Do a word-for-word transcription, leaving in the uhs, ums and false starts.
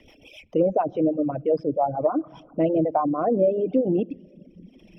သတင်းစာရှင်းလင်းပွဲမှာပြောဆိုသွားတာပါနိုင်ငံတကာမှာဉာဏ်ရည်တုနည်း